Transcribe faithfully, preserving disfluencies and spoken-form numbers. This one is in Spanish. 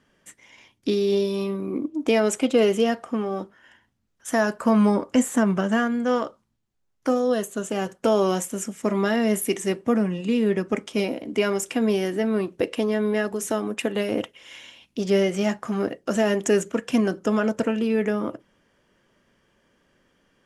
Y digamos que yo decía como, o sea, cómo están basando todo esto, o sea, todo, hasta su forma de vestirse por un libro, porque digamos que a mí desde muy pequeña me ha gustado mucho leer y yo decía como, o sea, entonces, ¿por qué no toman otro libro